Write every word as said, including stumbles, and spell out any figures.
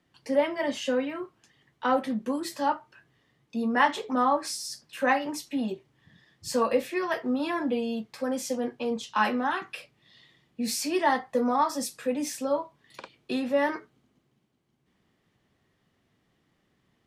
Today I'm going to show you how to boost up the Magic Mouse tracking speed. So if you're like me on the twenty-seven inch iMac, you see that the mouse is pretty slow even